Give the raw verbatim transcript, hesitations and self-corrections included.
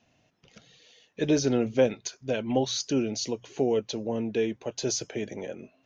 It is an event that most students look forward to one day participating in.